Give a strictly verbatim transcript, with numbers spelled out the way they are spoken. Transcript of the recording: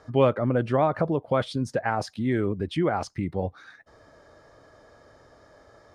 book, I'm going to draw a couple of questions to ask you that you ask people.